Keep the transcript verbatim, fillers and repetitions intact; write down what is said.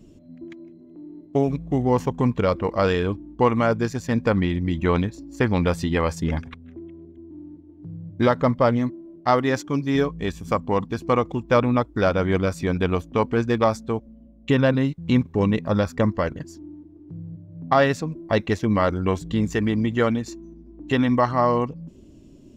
Un jugoso contrato a dedo por más de sesenta mil millones según la silla vacía. La campaña habría escondido esos aportes para ocultar una clara violación de los topes de gasto que la ley impone a las campañas. A eso hay que sumar los quince mil millones que el embajador